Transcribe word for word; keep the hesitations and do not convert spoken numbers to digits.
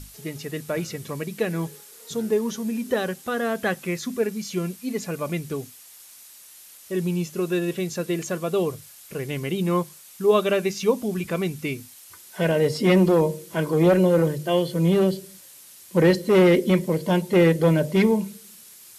residencia del país centroamericano, son de uso militar para ataque, supervisión y de salvamento. El ministro de Defensa de El Salvador, René Merino, lo agradeció públicamente. Agradeciendo al gobierno de los Estados Unidos por este importante donativo